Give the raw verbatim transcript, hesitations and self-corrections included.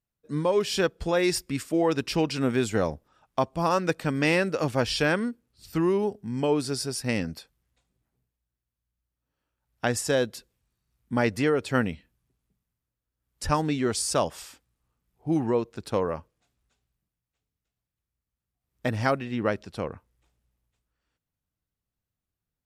Moshe placed before the children of Israel upon the command of Hashem through Moses' hand. I said, my dear attorney, tell me yourself who wrote the Torah and how did he write the Torah?